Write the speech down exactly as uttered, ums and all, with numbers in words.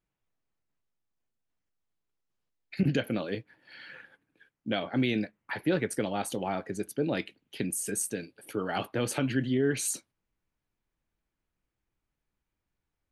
Definitely. No, I mean, I feel like it's going to last a while because it's been like consistent throughout those hundred years.